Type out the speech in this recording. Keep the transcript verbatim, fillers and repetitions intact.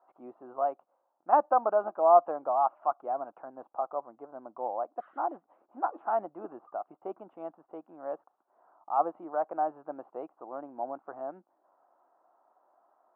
excuses. Like, Matt Dumba doesn't go out there and go, ah, oh, fuck yeah, I'm going to turn this puck over and give them a goal. Like, that's not his, he's not trying to do this stuff. He's taking chances, taking risks. Obviously, he recognizes the mistakes, the learning moment for him.